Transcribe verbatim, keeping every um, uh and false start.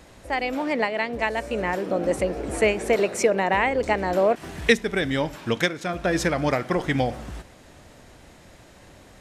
Estaremos en la gran gala final donde se, se seleccionará el ganador. Este premio lo que resalta es el amor al prójimo,